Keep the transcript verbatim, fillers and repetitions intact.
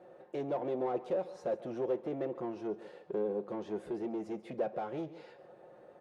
énormément à cœur. Ça a toujours été, même quand je, euh, quand je faisais mes études à Paris,